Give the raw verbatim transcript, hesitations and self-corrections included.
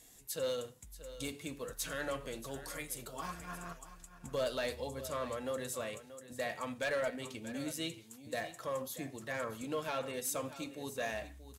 to get people to turn up and go crazy, go ah. But like over time, I noticed like that I'm better at making music that calms people down. You know how there's some people that